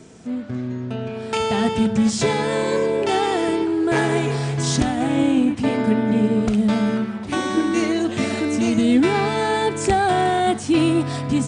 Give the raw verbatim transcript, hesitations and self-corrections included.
แต่เพียงที่ฉันนั้นไม่ใช่เพียงคนเดียวที่ได้รับเธอที่ที่